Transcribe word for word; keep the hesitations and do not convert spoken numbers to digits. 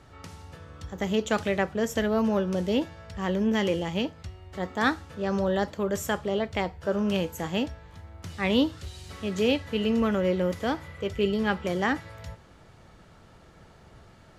आता हे चॉकलेट आपलं सर्व मोल्डमध्ये घालून झालेलं आहे. तर आता या मोल्डला थोडंसं आपल्याला टॅप करून घ्यायचं आहे आणि हे जे फिलिंग बनवलेलं होतं ते फिलिंग आपल्याला